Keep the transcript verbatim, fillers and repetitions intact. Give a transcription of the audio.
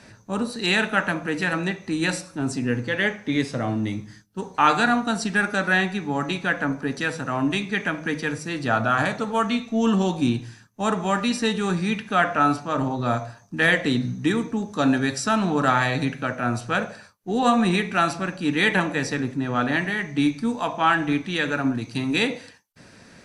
और उस एयर का टेम्परेचर हमने टी एस कंसिडर किया, टी एस सराउंडिंग। तो अगर हम कंसिडर कर रहे हैं कि बॉडी का टेम्परेचर सराउंडिंग के टेम्परेचर से ज़्यादा है तो बॉडी कूल होगी, और बॉडी से जो हीट का ट्रांसफ़र होगा डेट ड्यू टू कन्वेक्शन हो रहा है हीट का ट्रांसफ़र, वो हम हीट ट्रांसफ़र की रेट हम कैसे लिखने वाले हैं, date D Q upon D T अगर हम लिखेंगे